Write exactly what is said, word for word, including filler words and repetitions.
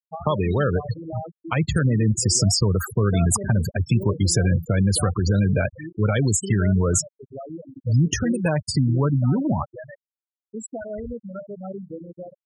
probably aware of it. I turn it into some sort of flirting. It's kind of, I think what you said, and if I misrepresented that, what I was hearing was, you turn it back to, what do you want?